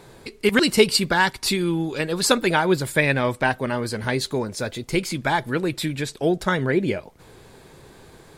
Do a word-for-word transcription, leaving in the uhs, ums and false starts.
it really takes you back to, and it was something I was a fan of back when I was in high school and such, it takes you back really to just old-time radio.